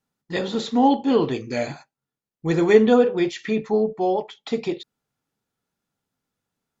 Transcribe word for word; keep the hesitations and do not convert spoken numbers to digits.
There was a small building there, with a window at which people bought tickets.